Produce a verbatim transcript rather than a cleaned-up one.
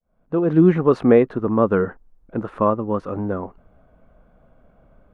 No allusion was made to the mother, and the father was unknown.